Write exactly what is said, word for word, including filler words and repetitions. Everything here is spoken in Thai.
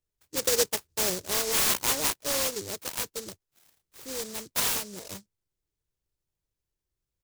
มันจะดูแปลกๆออลาออลาเอหรือว่าจะเอาเป็นแบบครีมน้ำตาลเหรอ